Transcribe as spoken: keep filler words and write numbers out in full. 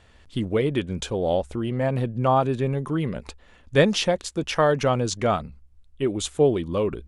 He waited until all three men had nodded in agreement, then checked the charge on his gun. It was fully loaded.